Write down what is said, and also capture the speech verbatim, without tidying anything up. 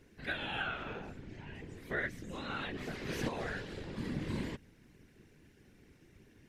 First one, score.